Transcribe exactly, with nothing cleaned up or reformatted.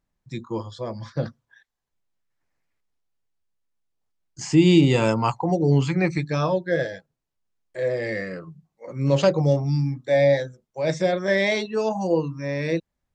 Osama. Sí, y además como con un significado que, eh, no sé, como un- de- puede ser de ellos o de